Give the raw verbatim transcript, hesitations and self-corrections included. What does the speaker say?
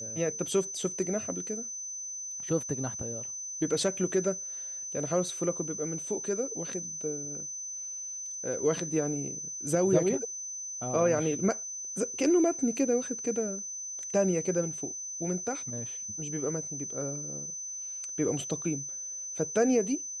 يعني انت شفت شفت جناح قبل كده؟ شفت جناح طياره. بيبقى شكله كده، يعني حاول اوصفه لكم. بيبقى من فوق كده واخد آه، آه، واخد يعني زاوية كده. زاويه. اه اه يعني ماشي. الم... ز- كأنه متني كده، واخد كده تانية كده من فوق ومن تحت. ماشي. مش بيبقى متني، بيبقى بيبقى مستقيم. فالتانية دي